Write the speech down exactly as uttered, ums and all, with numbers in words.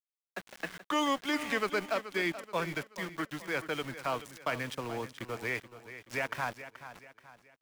Google, please give us an update on the steel producer Elemental's financial woes because hey, they are